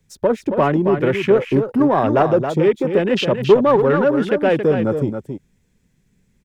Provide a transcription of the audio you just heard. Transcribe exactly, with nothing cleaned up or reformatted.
સ્પષ્ટ પાણીનું દ્રશ્ય એટલું આહલાદક છે કે તેને શબ્દોમાં વર્ણવી શકાય તેમ નથી.